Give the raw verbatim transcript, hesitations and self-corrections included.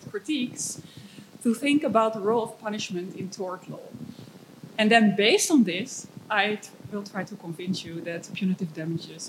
critiques to think about the role of punishment in tort law. And then based on this, I will try to convince you that punitive damages